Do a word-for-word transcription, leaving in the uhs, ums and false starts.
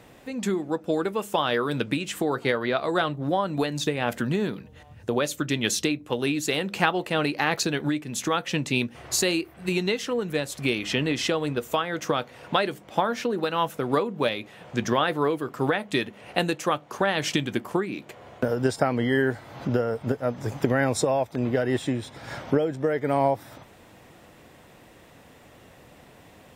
To a report of a fire in the Beach Fork area around one Wednesday afternoon. The West Virginia State Police and Cabell County Accident Reconstruction Team say the initial investigation is showing the fire truck might have partially went off the roadway, the driver overcorrected, and the truck crashed into the creek. Uh, this time of year, the, the, uh, the, the ground's soft and you got issues, roads breaking off.